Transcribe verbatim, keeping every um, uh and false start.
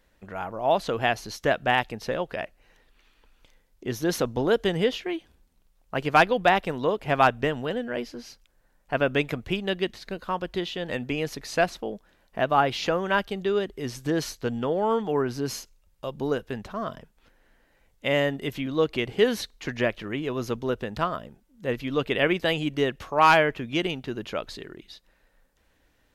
driver also has to step back and say, okay, is this a blip in history? Like if I go back and look, have I been winning races? Have I been competing against competition and being successful? Have I shown I can do it? Is this the norm or is this a blip in time? And if you look at his trajectory, it was a blip in time. That if you look at everything he did prior to getting to the Truck Series,